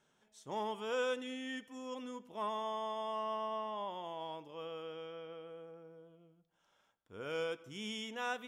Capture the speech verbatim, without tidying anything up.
sont venus pour nous prendre. Petit navire